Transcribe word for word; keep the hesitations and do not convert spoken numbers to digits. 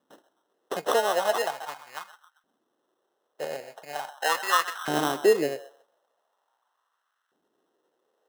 걱정하고 하진 않거든요. 네, 그냥 어디 어디 가야지, 네.